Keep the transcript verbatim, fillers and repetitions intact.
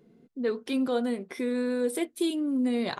근데 웃긴 거는 그 세팅을